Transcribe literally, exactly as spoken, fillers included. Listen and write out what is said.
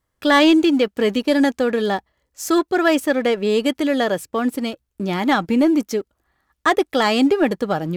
ക്ലയൻറിൻറെ പ്രതികരണത്തോടുള്ള സൂപ്പർവൈസറുടെ വേഗത്തിലുള്ള റെസ്പോൺസിനെ ഞാൻ അഭിനന്ദിച്ചു, അത് ക്ലയൻറും എടുത്തു പറഞ്ഞു.